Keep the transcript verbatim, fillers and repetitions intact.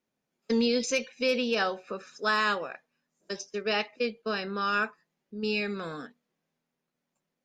The music video for "Flower" was directed by Mark Miremont.